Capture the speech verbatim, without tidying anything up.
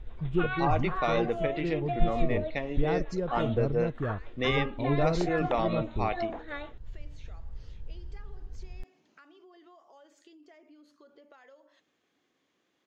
The party filed a petition to nominate candidates under the name Industrial Government Party.